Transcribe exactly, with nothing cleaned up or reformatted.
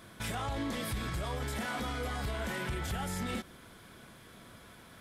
Come if you don't have a lover and you just need